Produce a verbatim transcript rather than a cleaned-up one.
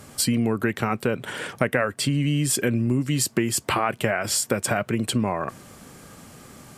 see more great content like our T Vs and movies-based podcasts that's happening tomorrow.